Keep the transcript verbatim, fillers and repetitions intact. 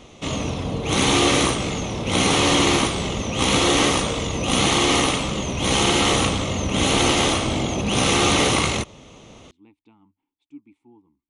Left arm stood before them.